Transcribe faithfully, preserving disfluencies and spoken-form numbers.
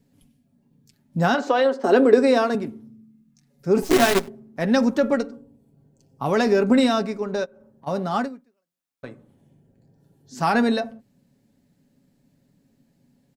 ഞാൻ സ്വയം സ്ഥലം വിടുകയാണെങ്കിൽ തീർച്ചയായും എന്നെ കുറ്റപ്പെടുത്തും. അവളെ ഗർഭിണിയാക്കിക്കൊണ്ട് അവൻ നാട് വിട്ടു പറയും. സാരമില്ല,